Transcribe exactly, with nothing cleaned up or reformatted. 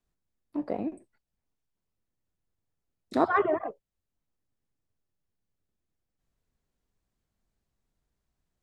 Ok. No, dale, dale.